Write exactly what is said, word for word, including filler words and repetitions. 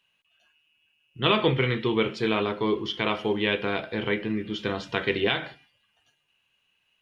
Nola konprenitu bertzela halako euskarafobia eta erraiten dituzten astakeriak?